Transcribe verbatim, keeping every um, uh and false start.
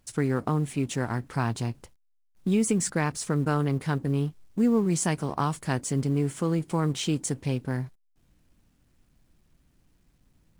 for your own future art project. Using scraps from Bone and Company, we will recycle offcuts into new fully formed sheets of paper.